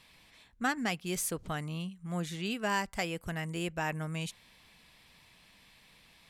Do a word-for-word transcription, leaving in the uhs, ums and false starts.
من مگی سوپانی، مجری و تهیه کننده برنامه